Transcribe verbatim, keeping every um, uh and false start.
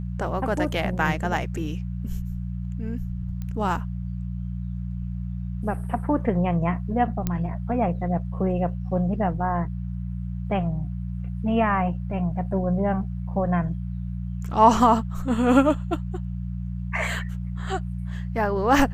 แต่ว่าก็จะแก่ตายก็หลายปีว่าแบบถ้าพูดถึงอย่างเงี้ยเรื่องประมาณเนี้ยก็อยากจะแบบคุยกับคนที่แบบว่าแต่งนิยายแต่งการ์ตูนเรื่องโคนันอ๋อ อยากรู้ว่า